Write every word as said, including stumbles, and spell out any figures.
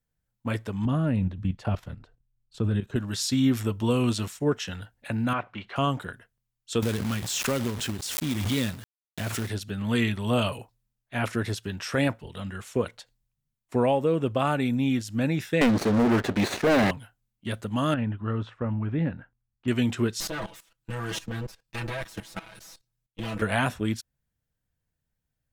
might the mind be toughened, so that it could receive the blows of fortune and not be conquered, so that it might struggle to its feet again after it has been laid low, after it has been trampled underfoot. For although the body needs many things in order to be strong, yet the mind grows from within, giving to itself nourishment and exercise. Yonder athletes